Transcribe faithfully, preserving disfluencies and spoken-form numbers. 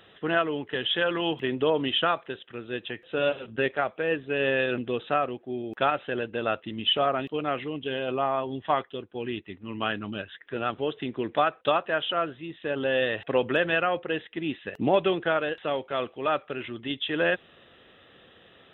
Spunea lui Uncheșelu din două mii șaptesprezece să decapeze în dosarul cu casele de la Timișoara până ajunge la un factor politic, nu-l mai numesc. Când am fost inculpat, toate așa zisele probleme erau prescrise. Modul în care s-au calculat prejudiciile